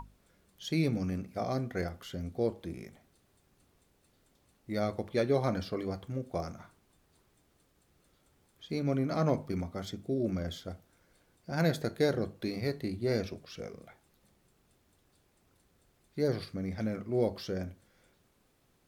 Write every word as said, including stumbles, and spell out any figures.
Simonin ja Andreaksen kotiin. Jaakob ja Johannes olivat mukana. Simonin anoppi makasi kuumeessa ja hänestä kerrottiin heti Jeesukselle. Jeesus meni hänen luokseen,